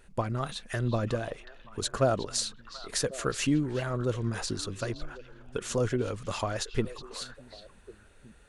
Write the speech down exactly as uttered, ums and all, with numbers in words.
by night and by day, was cloudless, except for a few round little masses of vapour that floated over the highest pinnacles.